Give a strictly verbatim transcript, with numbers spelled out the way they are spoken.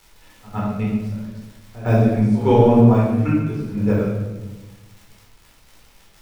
and as it can scorn my fruitless endeavour.